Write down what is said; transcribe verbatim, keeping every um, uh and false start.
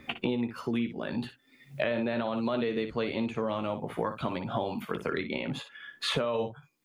in Cleveland. And then on Monday, they play in Toronto before coming home for three games. So